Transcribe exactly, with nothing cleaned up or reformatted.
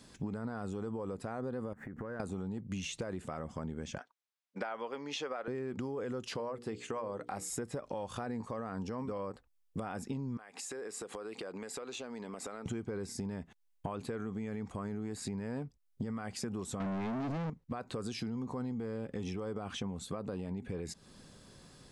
بودن عضله بالاتر بره و پیپ‌های عضلانی بیشتری فراخوانی بشن. در واقع میشه برای دو الی چهار تکرار از ست آخر این کار رو انجام داد و از این مکسه استفاده کرد. مثالش هم اینه، مثلا توی پرسینه هالتر رو بیاریم پایین روی سینه، یه مکس دو ثانیه‌ای میدیم، بعد تازه شروع میکنیم به اجرای بخش مثبت و یعنی پرس.